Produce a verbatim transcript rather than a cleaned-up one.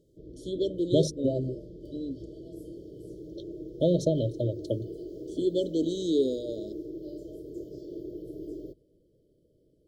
في برضه بس يعني اه سامع سامع طبعا في برضه ليه